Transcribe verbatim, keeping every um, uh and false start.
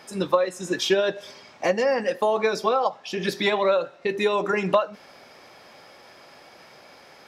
in the vices it should. And then, if all goes well, should just be able to hit the old green button.